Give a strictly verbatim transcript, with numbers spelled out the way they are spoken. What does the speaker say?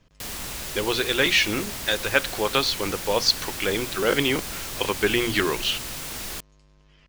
There was elation at the headquarters when the boss proclaimed revenue of a billion euros.